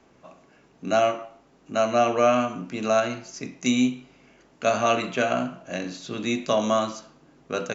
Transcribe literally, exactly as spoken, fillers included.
Naraina Pillai Siti Khalijah and Sudhir Thomas Vadaketh